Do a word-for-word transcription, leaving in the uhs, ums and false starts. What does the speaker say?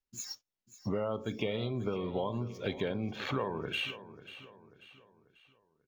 where the game will once again flourish.